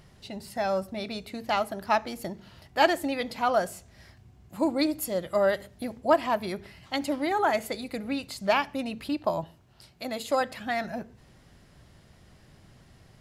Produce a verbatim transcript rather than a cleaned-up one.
sells maybe two thousand copies, and that doesn't even tell us who reads it or you know, what have you. And to realize that you could reach that many people in a short time,